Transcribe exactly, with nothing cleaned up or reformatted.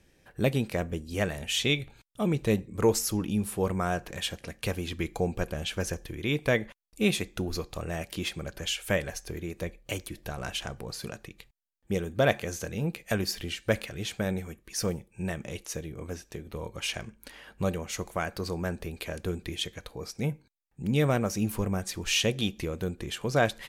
leginkább egy jelenség, amit egy rosszul informált, esetleg kevésbé kompetens vezetői réteg és egy túlzottan lelkiismeretes fejlesztői réteg együttállásából születik. Mielőtt belekezdenénk, először is be kell ismerni, hogy bizony nem egyszerű a vezetők dolga sem. Nagyon sok változó mentén kell döntéseket hozni. Nyilván az információ segíti a döntéshozást,